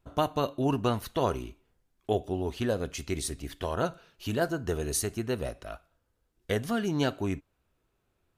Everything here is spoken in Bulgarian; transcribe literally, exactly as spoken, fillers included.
папа Урбан втори около хиляда четиридесет и втора до хиляда деветдесет и девета. Едва ли някой